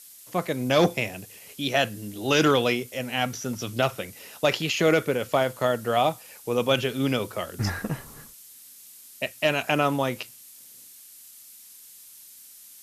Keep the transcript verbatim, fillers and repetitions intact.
fucking no hand. He had literally an absence of nothing. Like, he showed up at a five card draw with a bunch of Uno cards. and and I'm like,